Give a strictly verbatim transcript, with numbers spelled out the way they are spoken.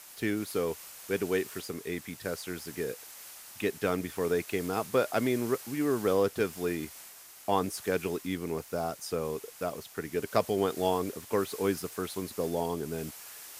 too, so we had to wait for some A P testers to get get done before they came out. But I mean, we were relatively on schedule even with that, so that was pretty good. A couple went long, of course. Always the first ones go long, and then